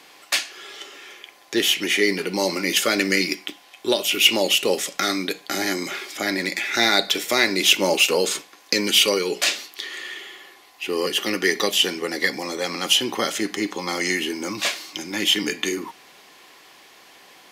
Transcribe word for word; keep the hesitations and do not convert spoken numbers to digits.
This machine at the moment is finding me lots of small stuff, and I am finding it hard to find this small stuff in the soil. So it's going to be a godsend when I get one of them, and I've seen quite a few people now using them, and they seem to do